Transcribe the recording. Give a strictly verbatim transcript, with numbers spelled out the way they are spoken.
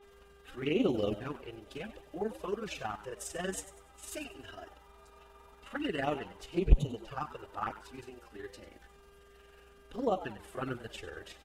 Create a logo in GIMP or Photoshop that says Satan Hut. Print it out and tape it to the top of the box using clear tape. Pull up in front of the church